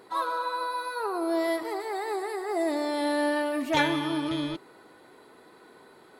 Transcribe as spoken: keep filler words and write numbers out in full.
人。